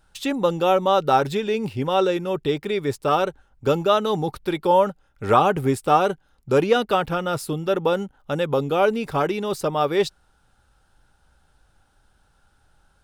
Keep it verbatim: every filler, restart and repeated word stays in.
પશ્ચિમ બંગાળમાં દાર્જિલિંગ હિમાલયનો ટેકરી વિસ્તાર, ગંગાનો મુખત્રિકોણ, રાઢ વિસ્તાર, દરિયાકાંઠાના સુંદરબન અને બંગાળની ખાડીનો સમાવેશ